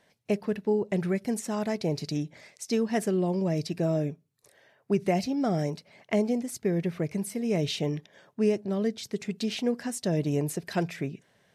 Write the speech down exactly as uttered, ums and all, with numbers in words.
equitable and reconciled identity still has a long way to go. With that in mind, and in the spirit of reconciliation, we acknowledge the traditional custodians of country